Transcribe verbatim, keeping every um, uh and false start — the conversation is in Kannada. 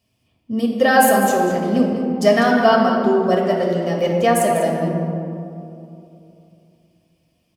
ನಿದ್ರಾ ಸಂಶೋಧನೆಯು ಜನಾಂಗ ಮತ್ತು ವರ್ಗದಲ್ಲಿನ ವ್ಯತ್ಯಾಸಗಳನ್ನು